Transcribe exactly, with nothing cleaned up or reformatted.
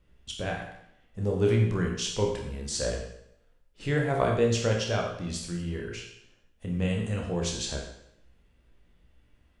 back, and the living bridge spoke to me and said, "Here have I been stretched out these three years, and men and horses have